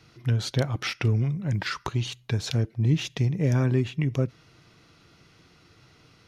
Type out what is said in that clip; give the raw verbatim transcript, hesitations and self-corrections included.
Das der Abstimmung entspricht deshalb nicht den ehrlichen Über